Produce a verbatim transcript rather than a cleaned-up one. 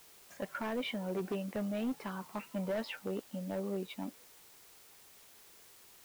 has traditionally been the main type of industry in the region.